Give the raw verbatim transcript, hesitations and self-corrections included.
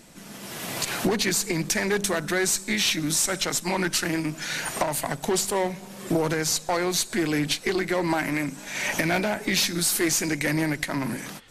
which is intended to address issues such as monitoring of our coastal waters, oil spillage, illegal mining, and other issues facing the Ghanaian economy.